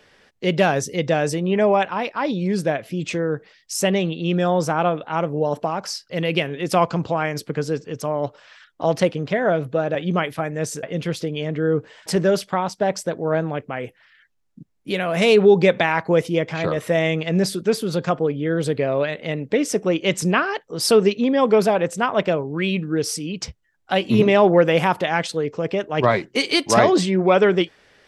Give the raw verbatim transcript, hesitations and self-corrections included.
It does. It does. And you know what? I, I use that feature sending emails out of, out of Wealthbox. And again, it's all compliance because it's, it's all, all taken care of, but uh, you might find this interesting, Andrew, to those prospects that were in like my, you know, hey, we'll get back with you kind sure. of thing. And this, this was a couple of years ago. And, and basically it's not, so the email goes out. It's not like a read receipt uh, email mm-hmm. where they have to actually click it. Like right. it, it tells right. you whether the